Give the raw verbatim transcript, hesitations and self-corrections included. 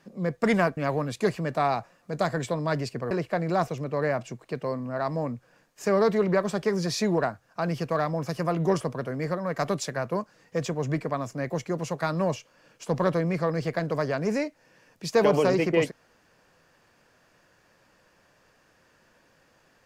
με πριν αγώνες και όχι μετά, μετά Χριστόν Μάγκες και πράγματα. Έχει κάνει λάθος με τον Ρέαπτσουκ και τον Ραμόν. Θεωρώ ότι ο Ολυμπιακός θα κέρδιζε σίγουρα αν είχε τον Ραμόν, θα είχε βάλει γκολ στο πρώτο ημίχρονο, εκατό τοις εκατό, έτσι όπως μπήκε ο Παναθηναϊκός και όπως ο Κανός στο πρώτο ημίχρονο είχε κάνει το Βαγιανίδη. Πιστεύω ότι θα είχε υποστηρίξει.